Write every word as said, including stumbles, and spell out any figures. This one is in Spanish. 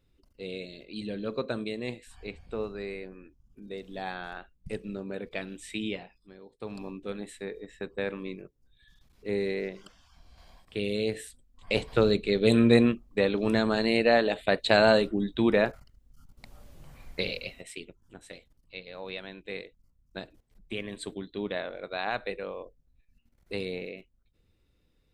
Eh, y lo loco también es esto de, de la etnomercancía, me gusta un montón ese, ese término, eh, que es esto de que venden de alguna manera la fachada de cultura, eh, es decir, no sé, eh, obviamente eh, tienen su cultura, ¿verdad? Pero... eh,